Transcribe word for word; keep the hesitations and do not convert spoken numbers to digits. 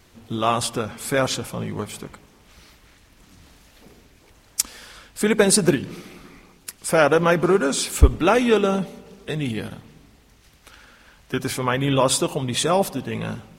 laatste verse van die hoofdstuk. Filippense drie. Verder, my broeders, verbly julle in die Here. Dit is vir my nie lastig om dieselfde dinge